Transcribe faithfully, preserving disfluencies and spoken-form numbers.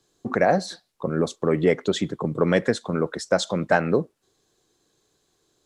involucras con los proyectos y te comprometes con lo que estás contando,